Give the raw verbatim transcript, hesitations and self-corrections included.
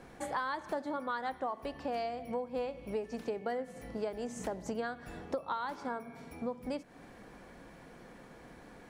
आज का जो हमारा टॉपिक है वो है वेजिटेबल्स यानी सब्जियां। तो आज हम मुख्तलिफ